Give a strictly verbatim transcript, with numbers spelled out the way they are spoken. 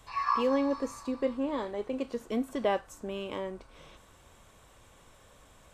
dealing with the stupid hand. I think it just insta-deaths me, and